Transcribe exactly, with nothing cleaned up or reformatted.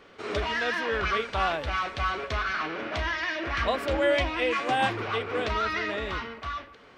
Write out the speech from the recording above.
like to measure weight by. Also wearing a black apron with her name.